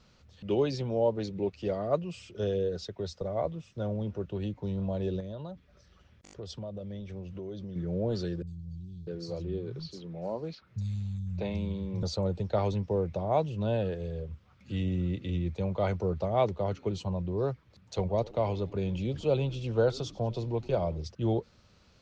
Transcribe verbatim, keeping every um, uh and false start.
dois imóveis bloqueados, é, sequestrados, né, um em Porto Rico e um em Maria Helena, aproximadamente uns dois milhões aí deve valer esses imóveis. Tem, tem carros importados, né, é, e, e tem um carro importado, carro de colecionador. São quatro carros apreendidos, além de diversas contas bloqueadas. E o